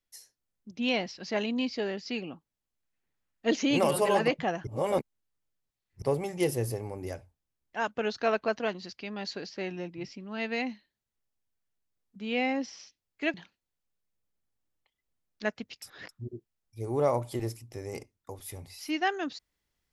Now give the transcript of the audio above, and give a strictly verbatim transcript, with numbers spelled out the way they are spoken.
diez, o sea, al inicio del siglo. El No, siglo, de la solo, do- década. no, no, dos mil diez es el mundial. Ah, pero es cada cuatro años. Es que eso es el del diecinueve, diez, creo que la típica. ¿Segura o quieres que te dé opciones? Sí, dame opción.